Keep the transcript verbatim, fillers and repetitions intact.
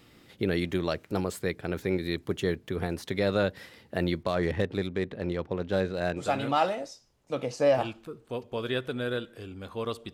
you know, you do like namaste kind of thing. You put your two hands together and you bow your head a little bit and you apologize. And los animales, lo que sea. El, po- podría tener el, el mejor hospital